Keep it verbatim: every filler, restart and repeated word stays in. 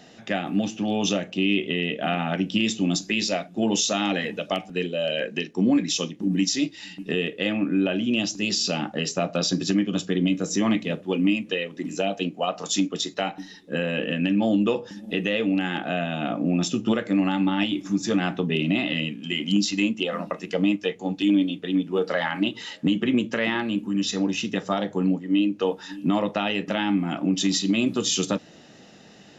mostruosa che eh, ha richiesto una spesa colossale da parte del, del comune di soldi pubblici. Eh, è un, la linea stessa è stata semplicemente una sperimentazione che attualmente è utilizzata in quattro cinque città eh, nel mondo ed è una, uh, una struttura che non ha mai funzionato bene. Eh, le, gli incidenti erano praticamente continui nei primi due o tre anni. Nei primi tre anni in cui noi siamo riusciti a fare col movimento No Rotaie Tram un censimento, ci sono stati